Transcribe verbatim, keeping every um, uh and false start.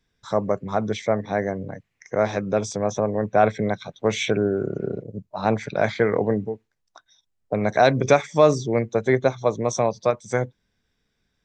تخبط محدش فاهم حاجة، إنك رايح الدرس مثلا وأنت عارف إنك هتخش الامتحان في الآخر أوبن بوك، إنك قاعد بتحفظ وأنت تيجي تحفظ مثلا وتقعد تذاكر